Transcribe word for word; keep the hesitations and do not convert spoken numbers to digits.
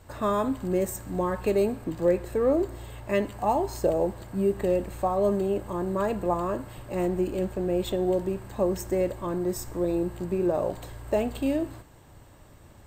com Miss Marketing Breakthrough. And also you could follow me on my blog, and the information will be posted on the screen below. Thank you.